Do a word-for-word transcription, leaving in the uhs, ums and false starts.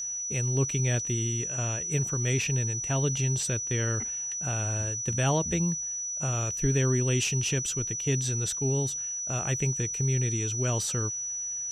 in looking at the uh, information and intelligence that they're uh, developing uh, through their relationships with the kids in the schools, uh, I think the community is well served.